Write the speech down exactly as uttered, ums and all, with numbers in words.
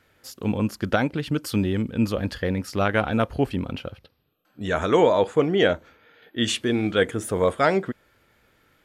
um uns gedanklich mitzunehmen in so ein Trainingslager einer Profimannschaft. Ja, hallo, auch von mir. Ich bin der Christopher Frank.